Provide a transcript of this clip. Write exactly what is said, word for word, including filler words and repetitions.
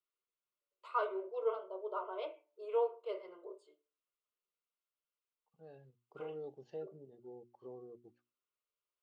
다 요구를 한다고 나라에? 이렇게 되는 거지. 그래. 그래. 그러려고 세금 내고 그러려고